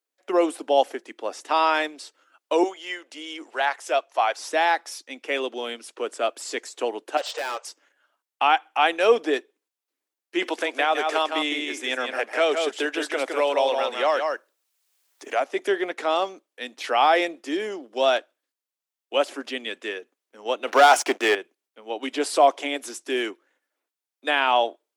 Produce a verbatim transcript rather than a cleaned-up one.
throws the ball fifty plus times. O U D racks up five sacks, and Caleb Williams puts up six total touchdowns. I I know that people think people now that Cumbie is the interim, interim head coach, that they're just going to throw it all around the yard. yard. Dude, I think they're going to come and try and do what West Virginia did and what Nebraska did and what we just saw Kansas do. Now,